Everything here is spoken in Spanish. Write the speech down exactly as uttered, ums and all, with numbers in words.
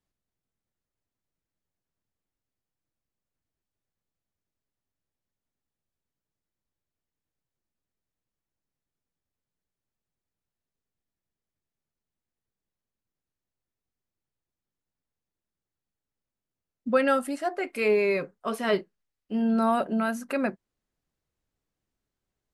Bueno, fíjate que, o sea, no, no es que me